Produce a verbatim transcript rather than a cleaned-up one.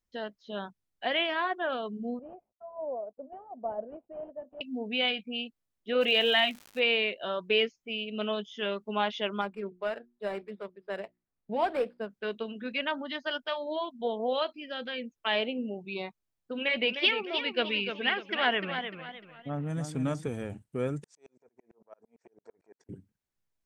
अच्छा अच्छा। अरे यार, मूवी तो तुमने वो बारहवीं फेल करके एक मूवी आई थी जो रियल लाइफ पे बेस्ड थी, मनोज अ, कुमार शर्मा के ऊपर, जो आईपीएस ऑफिसर है। वो देख सकते हो तुम, क्योंकि ना मुझे ऐसा लगता है वो बहुत ही ज्यादा इंस्पायरिंग मूवी है। तुमने तुमने देखी है वो देखी है मूवी? वो मूवी? कभी कभी सुना है उसके सुना है बारे उसके में? बारे में? हाँ, मैंने सुना तो है, ट्वेल्थ फेल करके जो बारहवीं फेल करके थी।